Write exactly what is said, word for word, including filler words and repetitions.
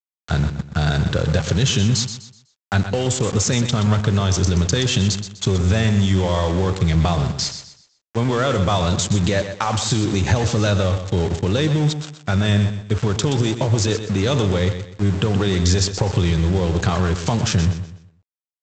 and, and uh, definitions, and also at the same time recognize its limitations, so then you are working in balance. When we're out of balance, we get absolutely hell for leather for, for labels, and then if we're totally opposite the other way, we don't really exist properly in the world, we can't really function